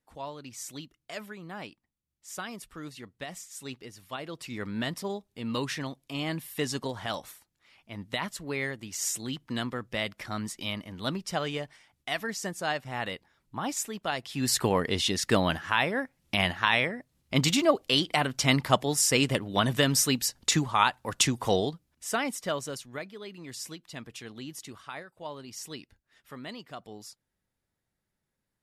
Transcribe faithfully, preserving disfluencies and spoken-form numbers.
quality sleep every night. Science proves your best sleep is vital to your mental, emotional, and physical health. And that's where the Sleep Number bed comes in. And let me tell you, ever since I've had it, my sleep I Q score is just going higher and higher. And did you know eight out of ten couples say that one of them sleeps too hot or too cold? Science tells us regulating your sleep temperature leads to higher quality sleep. For many couples,